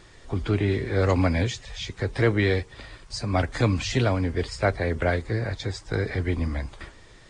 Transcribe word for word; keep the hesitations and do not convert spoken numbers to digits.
culturii românești și că trebuie să marcăm și la Universitatea Ebraică acest eveniment.